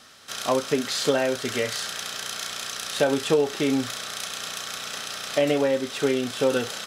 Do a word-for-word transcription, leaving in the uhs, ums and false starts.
I would think Slough, I guess. So we're talking anywhere between sort of